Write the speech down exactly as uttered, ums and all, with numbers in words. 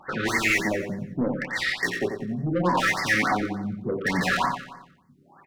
It's like, it's like,